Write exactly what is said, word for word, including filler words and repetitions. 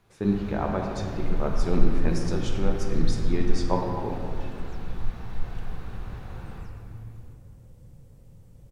Aufwendig gearbeitete Dekoration im Fenstersturz im Stil des Rokoko.